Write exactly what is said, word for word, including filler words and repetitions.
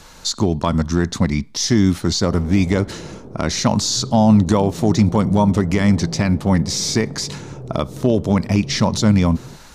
Scored by Madrid, twenty-two for Celta Vigo. Uh, shots on goal, fourteen point one per game to ten point six. Uh, four point eight shots only on